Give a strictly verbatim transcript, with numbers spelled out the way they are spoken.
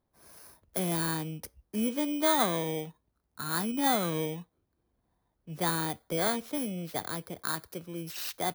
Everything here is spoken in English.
And even though I know that there are things that I could actively step